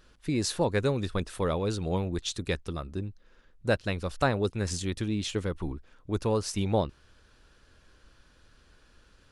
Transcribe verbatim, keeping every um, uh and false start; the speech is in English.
Phileas Fogg had only twenty-four hours more in which to get to London. That length of time was necessary to reach Liverpool with all steam on.